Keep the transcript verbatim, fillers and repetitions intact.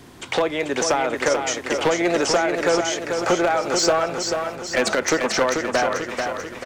plug into the side of the coach. You plug it into the side of the coach, put it out in the sun, and it's going to trickle charge your battery.